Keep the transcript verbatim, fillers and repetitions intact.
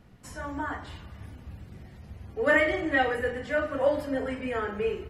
So much. What I didn't know is that the joke would ultimately be on me.